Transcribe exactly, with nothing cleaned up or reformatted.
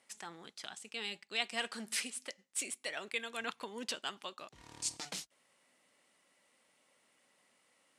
gusta mucho, así que me voy a quedar con Twisted Sister, aunque no conozco mucho tampoco.